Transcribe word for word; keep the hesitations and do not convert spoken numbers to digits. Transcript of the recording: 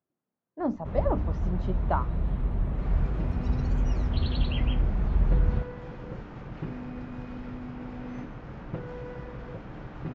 Non sapevo fossi in città.